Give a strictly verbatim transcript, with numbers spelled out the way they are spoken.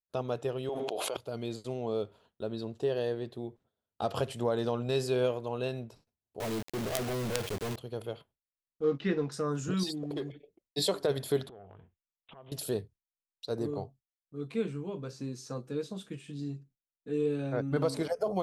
certains matériaux pour faire ta maison, euh, la maison de tes rêves et tout. Après, tu dois aller dans le Nether, dans l'End, pour aller au dragon, bref, il y a plein de trucs à faire. Ok, donc c'est un Mais jeu c'est sûr où... que, c'est sûr que t'as vite fait le tour, en vrai. Enfin, vite fait, ça Oh, dépend. ok, je vois, bah c'est c'est intéressant ce que tu dis. Et Ouais. Mais parce euh, que j'adore, moi,